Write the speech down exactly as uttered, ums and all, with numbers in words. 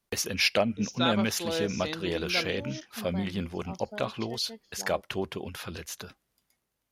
Es entstanden unermessliche materielle Schäden, Familien wurden obdachlos, es gab Tote und Verletzte.